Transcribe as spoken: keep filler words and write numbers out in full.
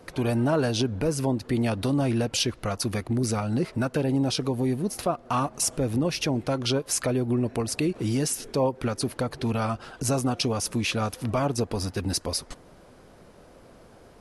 które należy bez wątpienia do najlepszych placówek muzealnych na terenie naszego województwa, a z pewnością także w skali ogólnopolskiej jest to placówka, która zaznaczyła swój ślad w bardzo pozytywny sposób.